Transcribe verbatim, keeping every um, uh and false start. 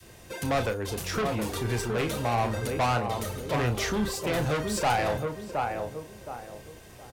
Mother is a tribute to his late mom, Bonnie, and in true Stanhope style.